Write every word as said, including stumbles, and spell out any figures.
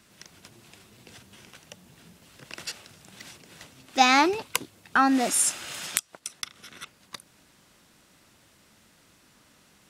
Then on this